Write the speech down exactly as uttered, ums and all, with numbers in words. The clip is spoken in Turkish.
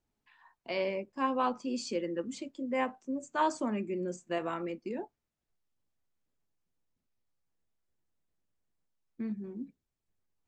E, kahvaltıyı iş yerinde bu şekilde yaptınız. Daha sonra gün nasıl devam ediyor? Hı hı.